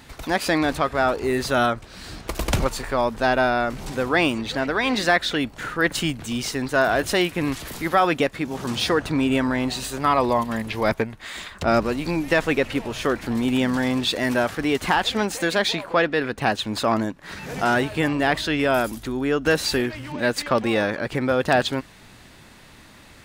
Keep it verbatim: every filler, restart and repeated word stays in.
Next thing I'm going to talk about is, uh, what's it called, that, uh, the range. Now, the range is actually pretty decent. Uh, I'd say you can, you can probably get people from short to medium range. This is not a long-range weapon, uh, but you can definitely get people short to medium range. And uh, for the attachments, there's actually quite a bit of attachments on it. Uh, you can actually uh, dual wield this, so that's called the uh, akimbo attachment.